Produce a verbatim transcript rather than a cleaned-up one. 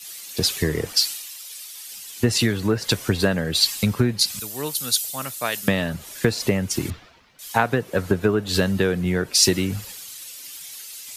periods. This year's list of presenters includes the world's most quantified man, Chris Dancy, abbot of the Village Zendo in New York City,